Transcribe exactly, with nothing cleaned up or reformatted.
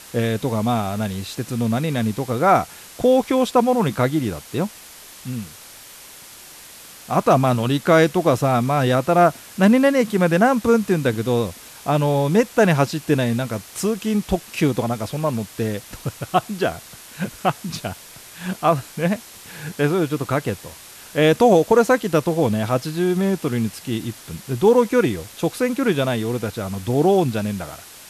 えー、とかまあ何私鉄の何々とかが公表したものに限りだってよ。うん。あとはまあ乗り換えとかさ、まあやたら何々駅まで何分って言うんだけど、あのめったに走ってないなんか通勤特急とかなんかそんなの乗ってあんじゃんあんじゃんあのね、えそれをちょっとかけと、えー、徒歩これさっき言った徒歩ねはちじゅうメートルにつきいっぷん、道路距離よ、直線距離じゃないよ、俺たちはあのドローンじゃねえんだから、